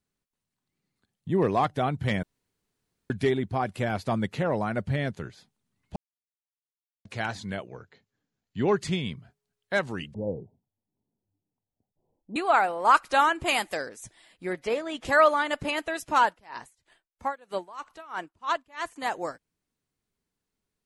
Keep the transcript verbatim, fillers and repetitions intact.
You are Locked On Panthers, your daily podcast on the Carolina Panthers. Podcast Network, your team every day. You are Locked On Panthers, your daily Carolina Panthers podcast, part of the Locked On Podcast Network.